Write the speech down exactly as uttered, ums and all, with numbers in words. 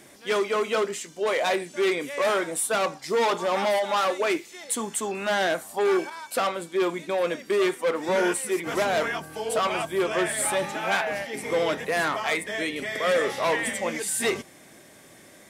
Yo, yo, yo, this your boy Ice Billion Berg in South Georgia. I'm on my way. two two nine, fool. Thomasville, we doing it big for the Rose City rivalry. Thomasville versus Central High. It's going down. Ice Billion Berg, August twenty-sixth.